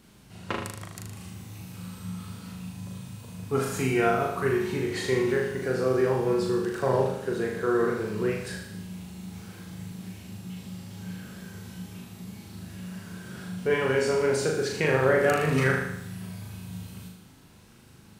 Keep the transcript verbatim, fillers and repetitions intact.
with the uh, upgraded heat exchanger, because all the old ones were recalled because they corroded and leaked. But anyways, I'm going to set this camera right down in here.